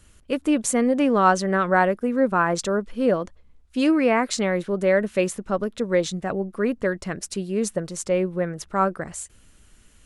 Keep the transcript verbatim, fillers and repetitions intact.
If the obscenity laws are not radically revised or repealed, few reactionaries will dare to face the public derision that will greet their attempts to use them to stay women's progress.